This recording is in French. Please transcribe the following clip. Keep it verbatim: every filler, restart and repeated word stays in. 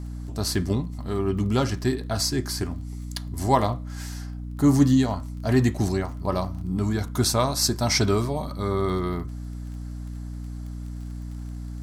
assez bon, euh, le doublage était assez excellent. Voilà, que vous dire, allez découvrir, voilà, ne vous dire que ça, c'est un chef-d'œuvre. Euh...